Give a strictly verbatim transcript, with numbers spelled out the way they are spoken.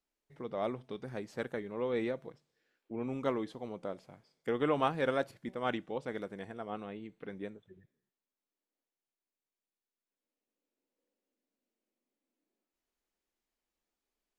explotaban los totes ahí cerca y uno lo veía, pues uno nunca lo hizo como tal, ¿sabes? Creo que lo más era la chispita mariposa que la tenías en la mano ahí prendiéndose.